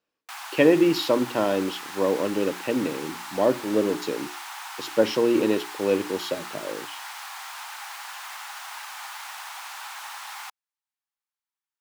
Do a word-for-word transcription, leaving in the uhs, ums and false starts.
Kennedy sometimes wrote under the pen name Mark Littleton, especially in his political satires.